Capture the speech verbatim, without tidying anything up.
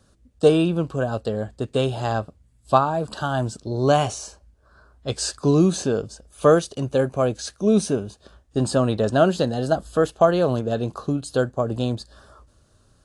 they even put out there that they have five times less exclusives, first and third party exclusives, than Sony does. Now understand, that is not first party only, that includes third party games.